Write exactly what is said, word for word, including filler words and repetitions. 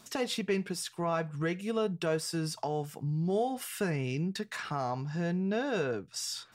States she'd been prescribed regular doses of morphine to calm her nerves.